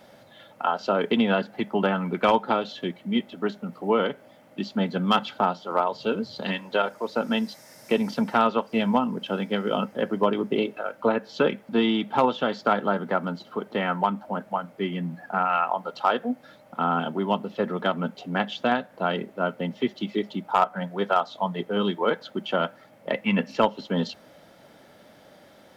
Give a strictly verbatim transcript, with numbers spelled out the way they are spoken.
Uh, so any of those people down in the Gold Coast who commute to Brisbane for work, this means a much faster rail service, and uh, of course that means getting some cars off the M one, which I think everyone, everybody would be uh, glad to see. The Palaszczuk State Labor government's put down one point one billion dollars uh, on the table. Uh, we want the federal government to match that. They, they've been fifty-fifty partnering with us on the early works, which are, in itself has been a